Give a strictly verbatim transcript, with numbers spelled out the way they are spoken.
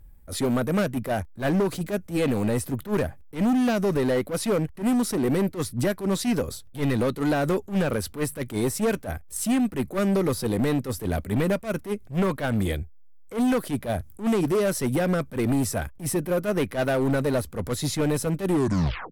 En matemática, la lógica tiene una estructura. En un lado de la ecuación tenemos elementos ya conocidos y en el otro lado una respuesta que es cierta, siempre y cuando los elementos de la primera parte no cambien. En lógica, una idea se llama premisa y se trata de cada una de las proposiciones anteriores